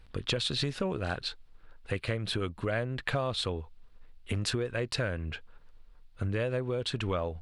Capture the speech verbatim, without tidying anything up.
But just as he thought that, they came to a grand castle. Into it they turned, and there they were to dwell.